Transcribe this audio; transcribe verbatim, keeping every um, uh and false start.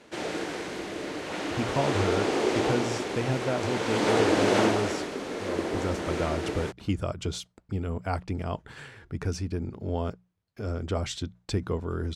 he called her because they had that whole thing where he was well, possessed by Dodge, but he thought just, you know, acting out because he didn't want uh, Josh to take over his